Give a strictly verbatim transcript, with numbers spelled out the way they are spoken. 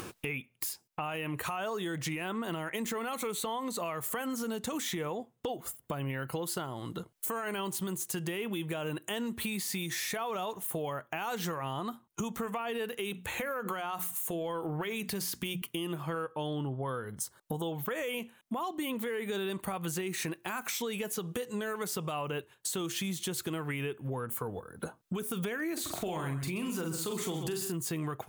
Eight. I am Kyle, your G M, and our intro and outro songs are Friends and Itoshio, both by Miracle of Sound. For our announcements today, we've got an N P C shout-out for Azuron, who provided a paragraph for Ray to speak in her own words. Although Ray, while being very good at improvisation, actually gets a bit nervous about it, so she's just going to read it word for word. With the various quarantines and social distancing requirements